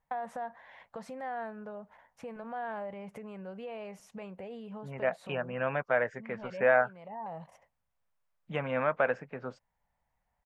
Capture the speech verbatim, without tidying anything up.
casa, cocinando, siendo madres, teniendo diez veinte hijos, pero Mira, y a mí son no me parece que eso mujeres sea, adineradas. y a mí no me parece que eso